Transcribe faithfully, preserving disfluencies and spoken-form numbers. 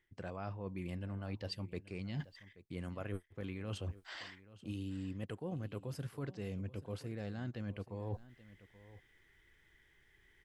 trabajo viviendo en una habitación pequeña y en un barrio peligroso. Y me tocó, me tocó ser fuerte, me tocó seguir adelante, me tocó